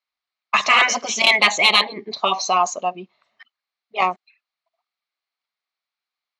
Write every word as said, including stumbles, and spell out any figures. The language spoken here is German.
Ach, da haben sie gesehen, dass er dann hinten drauf saß, oder wie? Ja.